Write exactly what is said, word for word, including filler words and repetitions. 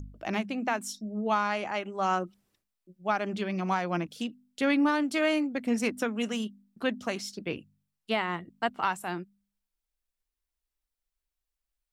And I think that's why I love what I'm doing and why I want to keep doing what I'm doing, because it's a really good place to be. Yeah, that's awesome.